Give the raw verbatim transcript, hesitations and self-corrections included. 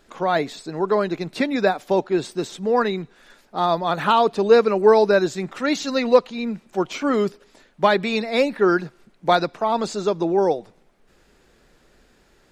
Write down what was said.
Christ. And we're going to continue that focus this morning um, on how to live in a world that is increasingly looking for truth by being anchored by the promises of the world.